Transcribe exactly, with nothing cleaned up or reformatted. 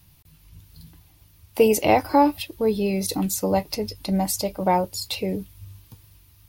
These aircraft were used on selected domestic routes too.